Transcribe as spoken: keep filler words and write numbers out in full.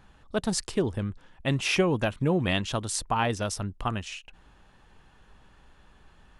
Let us kill him, and show that no man shall despise us unpunished."